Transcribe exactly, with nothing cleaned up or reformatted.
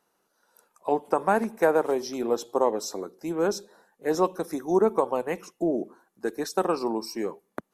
El temari que ha de regir les proves selectives és el que figura com a annex u d'aquesta resolució.